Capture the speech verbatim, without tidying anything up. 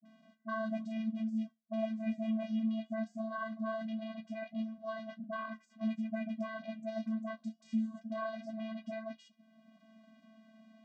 All the changes, everything that you need for salon quality manicure in one box. And if you break it down, it really comes up to two dollars a manicure, which